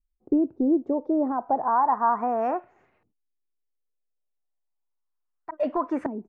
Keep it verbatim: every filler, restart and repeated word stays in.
Read की, जो कि यहाँ पर आ रहा है टाइकोकिसाइड।